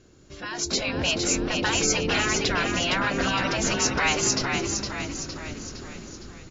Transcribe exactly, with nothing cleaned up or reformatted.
First two bits, the basic character of the error code is expressed.